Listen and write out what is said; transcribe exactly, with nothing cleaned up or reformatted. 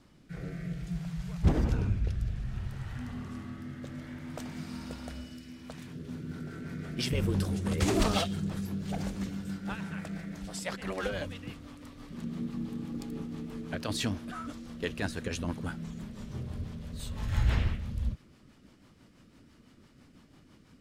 Je vais vous trouver. Encerclons-le. Attention, quelqu'un se cache dans le coin.